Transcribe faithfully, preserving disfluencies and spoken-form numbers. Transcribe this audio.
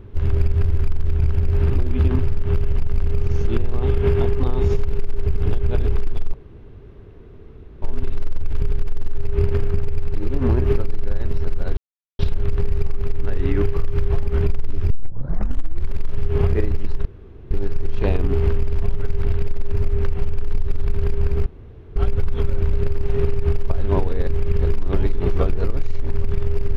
Мы видим слева от нас на горе холме. И мы продвигаемся дальше на юг. Впереди мы встречаем пальмовые, как мы уже назвали, рощи.